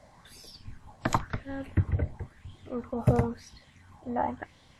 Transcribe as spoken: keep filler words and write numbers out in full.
Tab, localhost, and iPad.